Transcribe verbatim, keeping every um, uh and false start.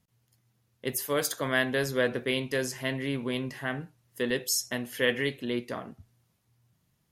Its first commanders were the painters Henry Wyndham Phillips and Frederick Leighton.